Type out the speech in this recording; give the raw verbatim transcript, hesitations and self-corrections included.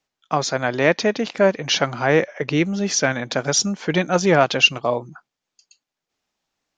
Aus seiner Lehrtätigkeit in Shanghai ergeben sich seine Interessen für den asiatischen Raum.